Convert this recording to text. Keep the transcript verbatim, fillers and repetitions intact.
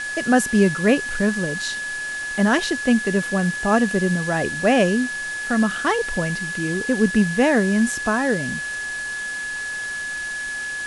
It must be a great privilege, and I should think that if one thought of it in the right way, from a high point of view, it would be very inspiring.